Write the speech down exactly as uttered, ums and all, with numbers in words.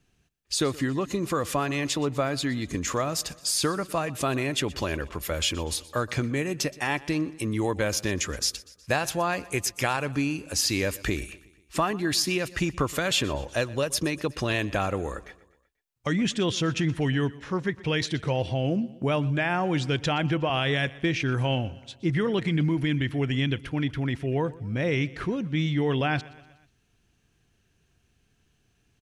So if you're looking for a financial advisor you can trust, Certified Financial Planner professionals are committed to acting in your best interest. That's why it's got to be a C F P. Find your C F P professional at lets make a plan dot org. Are you still searching for your perfect place to call home? Well, now is the time to buy at Fisher Homes. If you're looking to move in before the end of twenty twenty-four, May could be your last